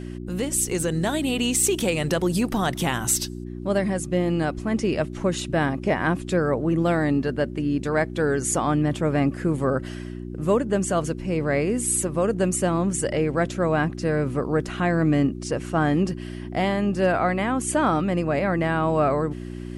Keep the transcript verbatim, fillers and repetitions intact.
This is a nine eighty C K N W podcast. Well, there has been uh, plenty of pushback after we learned that the directors on Metro Vancouver voted themselves a pay raise, voted themselves a retroactive retirement fund, and uh, are now some, anyway, are now, uh, or